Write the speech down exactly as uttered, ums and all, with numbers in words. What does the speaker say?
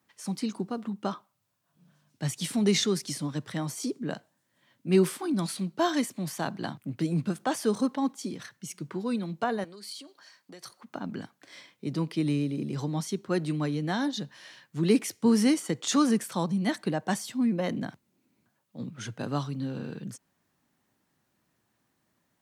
Sont-ils coupables ou pas? Parce qu'ils font des choses qui sont répréhensibles, mais au fond, ils n'en sont pas responsables. Ils ne peuvent pas se repentir, puisque pour eux, ils n'ont pas la notion d'être coupables. Et donc, les, les, les romanciers poètes du Moyen-Âge voulaient exposer cette chose extraordinaire que la passion humaine. Bon, je peux avoir une... une